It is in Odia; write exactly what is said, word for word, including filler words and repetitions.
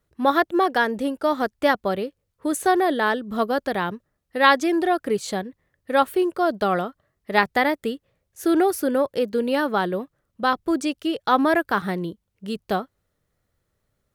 ମହାତ୍ମା ଗାନ୍ଧୀଙ୍କ ହତ୍ୟା ପରେ ହୁସନଲାଲ ଭଗତରାମ, ରାଜେନ୍ଦ୍ର କ୍ରିଶନ, ରଫିଙ୍କ ଦଳ ରାତାରାତି 'ସୁନୋ ସୁନୋ ଏ ଦୁନିଆୱାଲୋଁ, ବାପୁଜୀ କି ଅମର କାହାନୀ' ଗୀତ